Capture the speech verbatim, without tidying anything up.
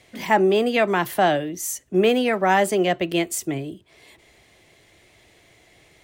How many are my foes? Many are rising up against me.